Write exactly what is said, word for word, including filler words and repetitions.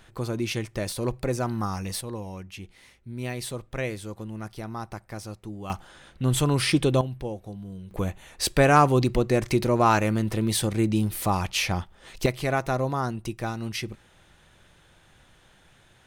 Cosa dice il testo? L'ho presa a male solo oggi. Mi hai sorpreso con una chiamata a casa tua. Non sono uscito da un po' comunque. Speravo di poterti trovare mentre mi sorridi in faccia. Chiacchierata romantica, non ci...